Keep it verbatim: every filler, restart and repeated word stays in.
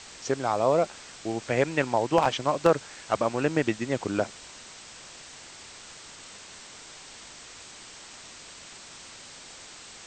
ارسم لي على ورق وفهمني الموضوع عشان اقدر ابقى ملم بالدنيا كلها.